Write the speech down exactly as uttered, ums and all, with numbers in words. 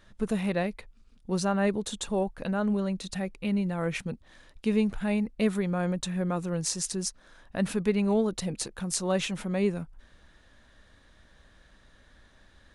with a headache, was unable to talk and unwilling to take any nourishment, giving pain every moment to her mother and sisters, and forbidding all attempts at consolation from either.